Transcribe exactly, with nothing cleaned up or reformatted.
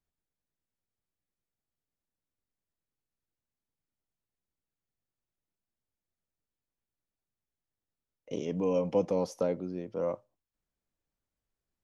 E boh, è un po' tosta così, però.